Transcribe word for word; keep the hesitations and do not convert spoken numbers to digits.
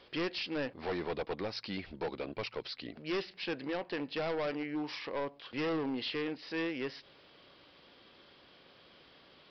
Pieczne. Wojewoda podlaski Bogdan Paszkowski. Jest przedmiotem działań już od wielu miesięcy. Jest